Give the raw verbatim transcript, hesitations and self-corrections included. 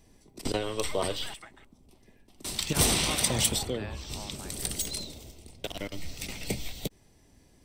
Does anyone have a flash? Yeah, I have a flash, let's go. Oh my goodness.